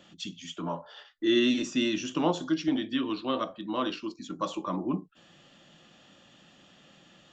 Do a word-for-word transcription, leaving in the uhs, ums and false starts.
politique, justement. Et c'est justement ce que tu viens de dire rejoint rapidement les choses qui se passent au Cameroun.